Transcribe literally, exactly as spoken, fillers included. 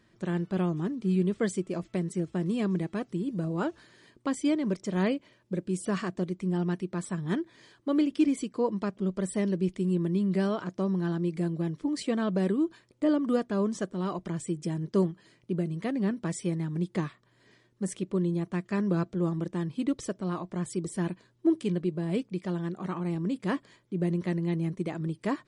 Tran Perelman di University of Pennsylvania mendapati bahwa pasien yang bercerai, berpisah atau ditinggal mati pasangan memiliki risiko empat puluh persen lebih tinggi meninggal atau mengalami gangguan fungsional baru dalam dua tahun setelah operasi jantung dibandingkan dengan pasien yang menikah. Meskipun dinyatakan bahwa peluang bertahan hidup setelah operasi besar mungkin lebih baik di kalangan orang-orang yang menikah dibandingkan dengan yang tidak menikah,